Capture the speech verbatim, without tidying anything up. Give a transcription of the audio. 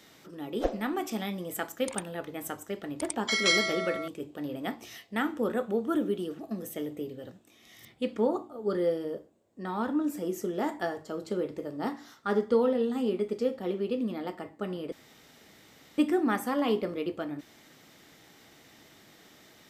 முன்னாடி நம்ம சேனலை நீங்கள் சப்ஸ்கிரைப் பண்ணலை அப்படின்னா சப்ஸ்கிரைப் பண்ணிவிட்டு பக்கத்தில் உள்ள பெல் பட்டனையும் கிளிக் பண்ணிவிடுங்க. நான் போடுற ஒவ்வொரு வீடியோவும் உங்கள் செல்லை தேடி வரும். இப்போது ஒரு நார்மல் சைஸ் உள்ள சவுச்சவை எடுத்துக்கோங்க. அது தோலெல்லாம் எடுத்துகிட்டு கழுவிட்டு நீங்கள் நல்லா கட் பண்ணி எடு. இதுக்கு மசாலா ஐட்டம் ரெடி பண்ணணும்.